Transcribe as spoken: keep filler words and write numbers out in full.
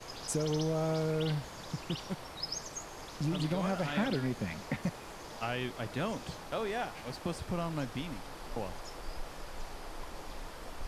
So, uh... you, you don't have a hat I, or anything. I I don't. Oh, yeah. I was supposed to put on my beanie. Well...